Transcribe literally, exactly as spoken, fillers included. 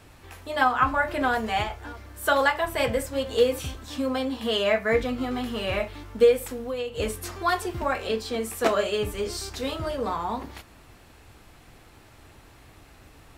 you know, I'm working on that. So like I said, this wig is human hair, virgin human hair. This wig is twenty-four inches, so it is extremely long.